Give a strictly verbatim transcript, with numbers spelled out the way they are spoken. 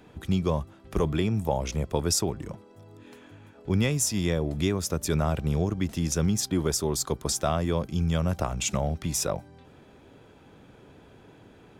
knjigo Problem vožnje po vesolju. V njej si je v geostacionarni orbiti zamislil vesoljsko postajo in jo natančno opisal.